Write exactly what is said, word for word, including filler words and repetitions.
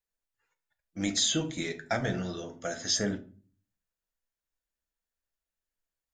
Mitsuki a menudo parece ser el